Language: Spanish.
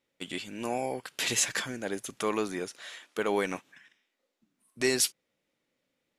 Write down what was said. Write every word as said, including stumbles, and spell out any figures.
Y yo dije, no, qué pereza caminar esto todos los días. Pero bueno,